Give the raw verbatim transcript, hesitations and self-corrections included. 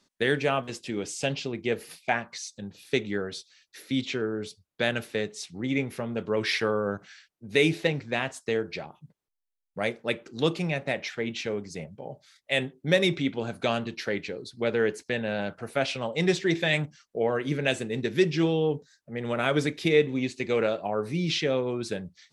Their job is to essentially give facts and figures, features, benefits, reading from the brochure. They think that's their job, right? Like looking at that trade show example, and many people have gone to trade shows, whether it's been a professional industry thing or even as an individual. I mean, when I was a kid, we used to go to R V shows and